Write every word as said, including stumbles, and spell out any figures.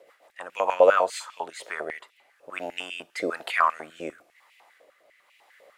And above all else, Holy Spirit, we need to encounter you.